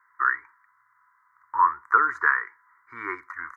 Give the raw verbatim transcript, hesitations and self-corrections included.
On Thursday, he ate through